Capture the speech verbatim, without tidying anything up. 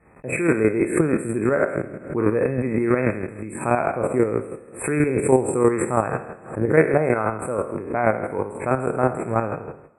Assuredly, the experience of the director would have ended the arrangements of these high-up heroes, three and four stories high, and the great Leonard himself was barren for transatlantic violence.